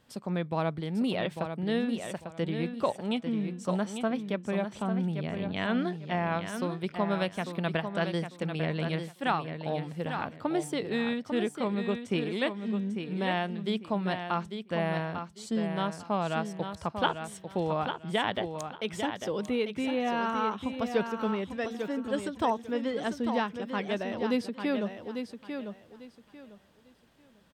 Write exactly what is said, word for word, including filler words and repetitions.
så kommer det bara bli så mer. För att nu mer, sätter det ju igång. igång. Så nästa vecka börjar planeringen. planeringen. Så vi kommer väl kanske kunna berätta kommer lite mer berätta längre lite fram mer längre om hur det här kommer se ut, hur det kommer gå till. Men vi kommer att, vi kommer att synas, höras och ta plats på Gärdet. Exakt så. Det, det, det hoppas jag också kommer ge ett väldigt fint resultat. Men vi är så jäkla taggade. Och det är så kul. Och det är så kul.